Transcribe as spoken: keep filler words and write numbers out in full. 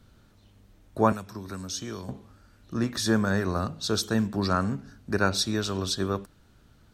Quant a programació, l'X M L s'està imposant gràcies a la seva